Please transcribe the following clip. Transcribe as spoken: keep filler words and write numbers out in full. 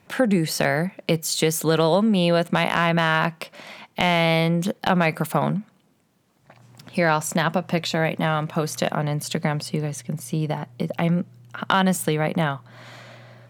producer. It's just little old me with my iMac and a microphone. Here, I'll snap a picture right now and post it on Instagram so you guys can see that. It, I'm honestly right now,